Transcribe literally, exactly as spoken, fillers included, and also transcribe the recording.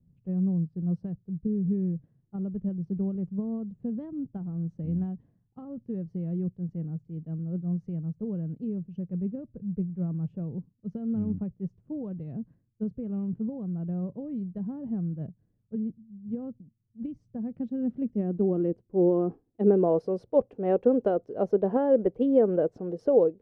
jag någonsin har sett hur alla betedde sig dåligt. Vad förväntar han sig när allt U F C har gjort den senaste tiden och de senaste åren är att försöka bygga upp Big Drama Show. Och sen när mm. de faktiskt får det, då spelar de förvånade och oj, det här hände. Och jag, visst, det här kanske reflekterar dåligt på M M A som sport, men jag tror inte att alltså det här beteendet som vi såg